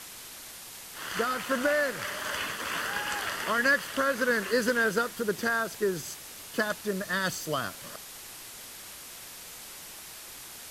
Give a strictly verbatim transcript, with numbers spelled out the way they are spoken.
God forbid our next president isn't as up to the task as Captain Ass Slap.